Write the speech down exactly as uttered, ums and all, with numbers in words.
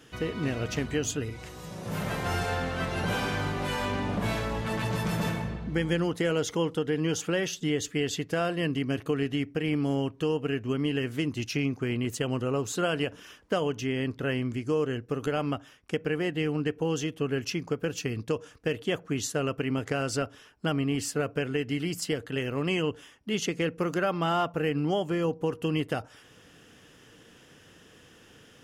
nella Champions League. Benvenuti all'ascolto del News Flash di S B S Italian di mercoledì primo ottobre duemilaventicinque. Iniziamo dall'Australia. Da oggi entra in vigore il programma che prevede un deposito del cinque per cento per chi acquista la prima casa. La ministra per l'edilizia Claire O'Neill dice che il programma apre nuove opportunità.